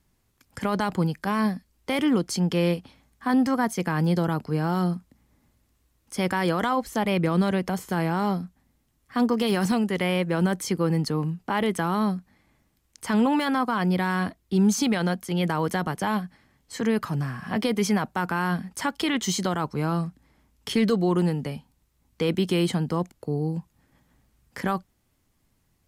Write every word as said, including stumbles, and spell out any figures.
그러다 보니까 때를 놓친 게 한두 가지가 아니더라고요. 제가 열아홉 살에 면허를 떴어요. 한국의 여성들의 면허치고는 좀 빠르죠. 장롱면허가 아니라 임시면허증이 나오자마자 술을 거나하게 드신 아빠가 차 키를 주시더라고요. 길도 모르는데 내비게이션도 없고. 그렇게